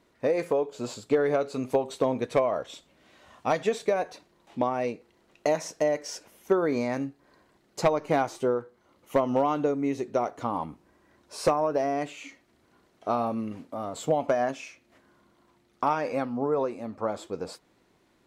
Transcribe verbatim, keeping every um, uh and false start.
Hey folks, this is Gary Hudson, Folkstone Guitars. I just got my S X Furion Telecaster from Rondo Music dot com. Solid ash, um, uh, swamp ash. I am really impressed with this.